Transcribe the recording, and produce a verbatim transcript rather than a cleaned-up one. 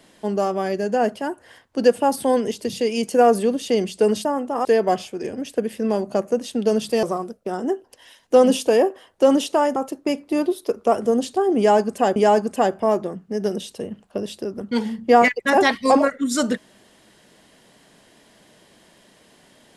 son davayı da derken bu defa son işte şey itiraz yolu şeymiş. Danıştay da Danıştay'a başvuruyormuş. Tabii firma avukatları şimdi Danıştay'a kazandık yani. Danıştay'a. Danıştay'da artık bekliyoruz. Da, Danıştay mı? Yargıtay. Yargıtay pardon. Ne Danıştay'ı? Karıştırdım. Hı hı. Yargıtay. Yani zaten onlar uzadı.